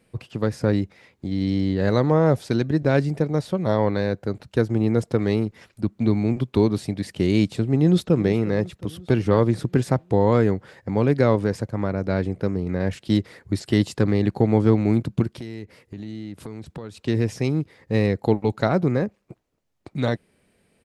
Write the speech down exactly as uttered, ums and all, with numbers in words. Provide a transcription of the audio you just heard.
o que que vai sair. E ela é uma celebridade internacional, né? Tanto que as meninas também do, do mundo todo, assim, do skate, os meninos Sim, também, né? todos, Tipo, todos. super jovens, super se apoiam. É mó legal ver essa camaradagem também, né? Acho que o skate também ele comoveu muito porque ele foi um esporte que é recém eh, colocado, né?